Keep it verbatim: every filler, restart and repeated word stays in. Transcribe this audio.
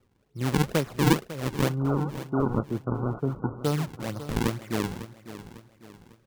Needle Texas S M U School of Information Systems and Higher Training.